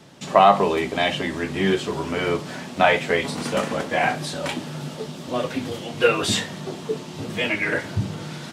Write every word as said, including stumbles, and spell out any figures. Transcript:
properly, you can actually reduce or remove nitrates and stuff like that. So a lot of people will dose vinegar